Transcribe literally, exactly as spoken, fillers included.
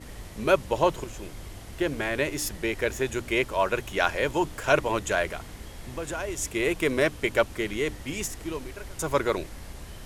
میں بہت خوش ہوں کہ میں نے اس بیکر سے جو کیک آرڈر کیا ہے وہ گھر پہنچ جائے گا، بجائے اس کے کہ میں پک اپ کے لیے بیس کلومیٹر کا سفر کروں۔